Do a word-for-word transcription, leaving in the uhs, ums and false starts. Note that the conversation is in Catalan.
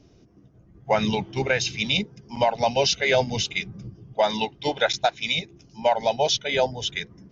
Quan l'octubre és finit, mor la mosca i el mosquit; quan l'octubre està finit, mor la mosca i el mosquit.